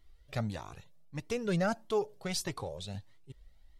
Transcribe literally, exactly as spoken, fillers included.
cambiare, mettendo in atto queste cose.